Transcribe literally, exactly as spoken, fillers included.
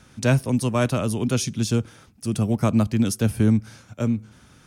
Death und so weiter, also unterschiedliche so Tarotkarten, nach denen ist der Film. Ähm,